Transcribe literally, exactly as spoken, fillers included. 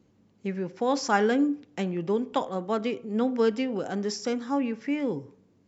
if you fall silent and you don't talk about it nobody will understand how you feel